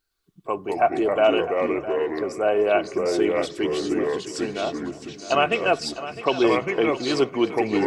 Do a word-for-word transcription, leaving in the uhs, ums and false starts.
probably happy about it because they uh, can see this picture much sooner. And I think that's probably a, it is a good thing